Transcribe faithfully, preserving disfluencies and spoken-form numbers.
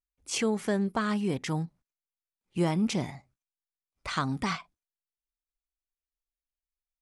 秋分八月中，元稹，唐代。